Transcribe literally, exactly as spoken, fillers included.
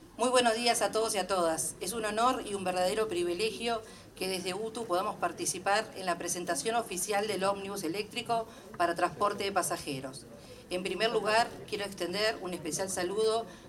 Muy buenos días a todos y a todas. Es un honor y un verdadero privilegio que desde U T U podamos participar en la presentación oficial del ómnibus eléctrico para transporte de pasajeros. En primer lugar, quiero extender un especial saludo